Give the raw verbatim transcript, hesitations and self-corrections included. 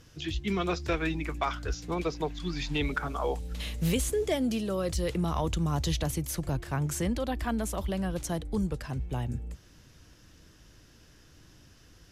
natürlich immer, dass derjenige wach ist, ne, und das noch zu sich nehmen kann auch. Wissen denn die Leute immer automatisch, dass sie zuckerkrank sind, oder kann das auch längere Zeit unbekannt bleiben?